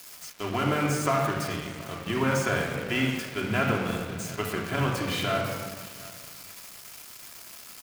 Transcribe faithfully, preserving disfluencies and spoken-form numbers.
The women's soccer team of U S A beat the Netherlands with a penalty shot